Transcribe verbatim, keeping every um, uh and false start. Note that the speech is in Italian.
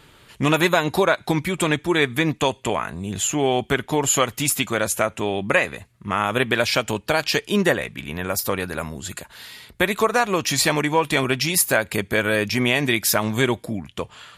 Non aveva ancora compiuto neppure ventotto anni. Il suo percorso artistico era stato breve, ma avrebbe lasciato tracce indelebili nella storia della musica. Per ricordarlo ci siamo rivolti a un regista che per Jimi Hendrix ha un vero culto.